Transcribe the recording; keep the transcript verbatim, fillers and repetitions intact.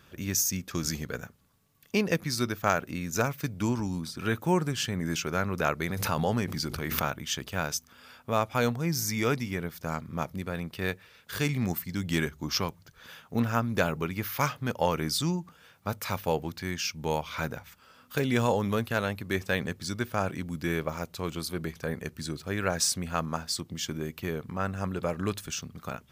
یه سی توضیحی بدم. این اپیزود فرعی ظرف دو روز رکورد شنیده شدن رو در بین تمام اپیزودهای فرعی شکست و پیام‌های زیادی گرفتم مبنی بر این که خیلی مفید و گره‌گشا بود. اون هم درباره فهم آرزو و تفاوتش با هدف. خیلی ها عنوان کردن که بهترین اپیزود فرعی بوده و حتی جزو بهترین اپیزودهای رسمی هم محسوب می شده که من حمله بر لطفشون می کنم.